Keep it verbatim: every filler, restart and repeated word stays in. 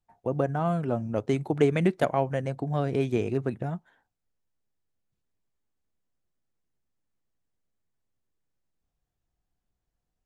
Ở bên đó lần đầu tiên cũng đi mấy nước châu Âu nên em cũng hơi e dè cái việc đó.